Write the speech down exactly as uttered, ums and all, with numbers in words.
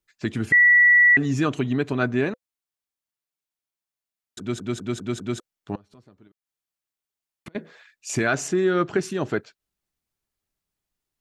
C'est que tu veux faire analyser, entre guillemets, ton A D N. De, de, de, de, de, pour l'instant, c'est un peu... C'est assez euh, précis, en fait.